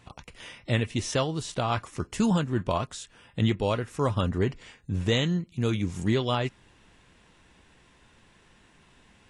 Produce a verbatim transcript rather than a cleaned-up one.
stock. And if you sell the stock for two hundred bucks and you bought it for one hundred, then, you know, you've realized